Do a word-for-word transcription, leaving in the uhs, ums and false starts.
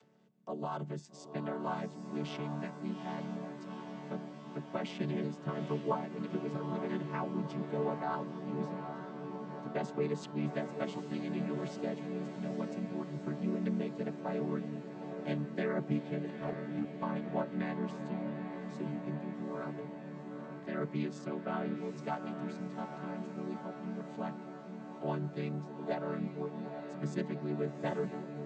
A lot of us spend our lives wishing that we had more time. But the question is, time for what? And if it was unlimited, how would you go about using it? The best way to squeeze that special thing into your schedule is to know what's important for you and to make it a priority. And therapy can help you find what matters to you so you can do more of it. Therapy is so valuable. It's got me through some tough times, really helped me reflect on things that are important, specifically with better